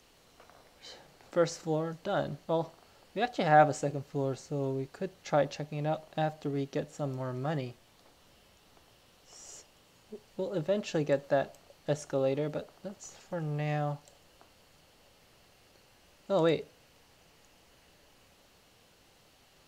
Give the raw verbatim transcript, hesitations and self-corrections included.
First floor done. Well, we actually have a second floor, so we could try checking it out after we get some more money. We'll eventually get that escalator, but that's for now. Oh wait.